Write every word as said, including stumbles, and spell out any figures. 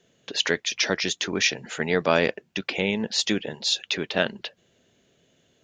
District charges tuition for nearby Duquesne students to attend.